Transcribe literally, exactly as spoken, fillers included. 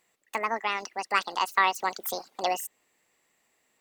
The level ground was blackened as far as one could see, and it was